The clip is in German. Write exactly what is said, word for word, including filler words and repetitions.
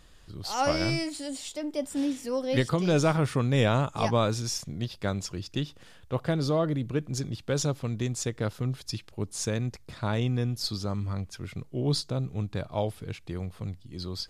So das stimmt jetzt nicht so richtig. Wir kommen der Sache schon näher, aber ja. es ist nicht ganz richtig. Doch keine Sorge, die Briten sind nicht besser, von denen ca. fünfzig Prozent keinen Zusammenhang zwischen Ostern und der Auferstehung von Jesus